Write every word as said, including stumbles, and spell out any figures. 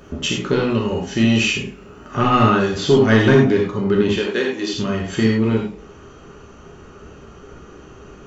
chicken or fish. Ah, so I like that combination. That is my favorite.